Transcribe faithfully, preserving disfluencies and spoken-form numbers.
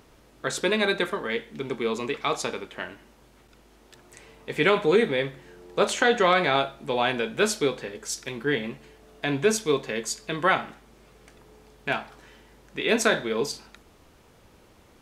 are spinning at a different rate than the wheels on the outside of the turn. If you don't believe me, let's try drawing out the line that this wheel takes in green and this wheel takes in brown. Now, the inside wheels